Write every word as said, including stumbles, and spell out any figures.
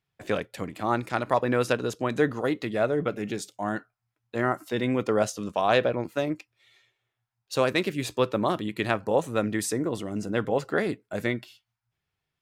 I feel like Tony Khan kind of probably knows that at this point. They're great together, but they just aren't, they aren't fitting with the rest of the vibe, I don't think. So I think if you split them up, you could have both of them do singles runs, and they're both great. I think